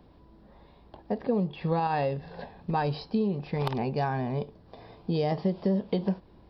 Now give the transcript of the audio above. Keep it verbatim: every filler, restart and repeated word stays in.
Let's go and drive my steam train I got in it. Yes, it's a, it's a